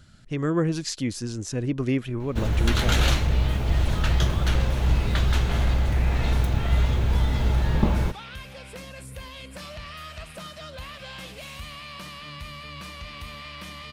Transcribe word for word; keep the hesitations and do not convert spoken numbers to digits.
He murmured his excuses and said he believed he would like to retire.